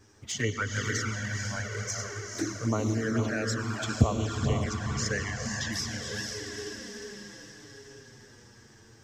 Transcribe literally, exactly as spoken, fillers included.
each shape I've never seen anything like this. Reminds me of the castle which is probably the king is going to say.